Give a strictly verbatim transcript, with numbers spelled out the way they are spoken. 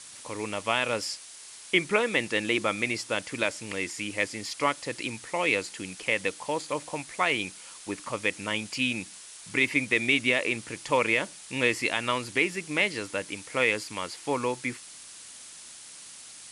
coronavirus. Employment and Labour Minister Thulas Nxesi has instructed employers to incur the cost of complying with COVID nineteen. Briefing the media in Pretoria, Nxesi announced basic measures that employers must follow before